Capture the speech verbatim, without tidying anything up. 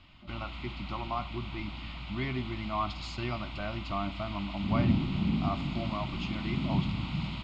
Around that fifty dollar mark would be really, really nice to see on that daily time frame. I'm, I'm waiting uh, for my opportunity. I was